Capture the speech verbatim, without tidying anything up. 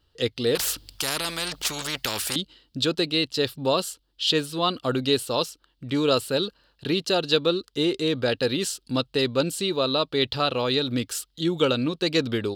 Eclairs, caramel chewy toffee, ಜೊತೆಗೆ Chefboss, Schezwan ಅಡುಗೆ sauce, Duracell, rechargeable AA batteries ಮತ್ತೆ Bansiwala petha royal mix ಇವ್ಗಳನ್ನೂ ತೆಗೆದ್ಬಿಡು.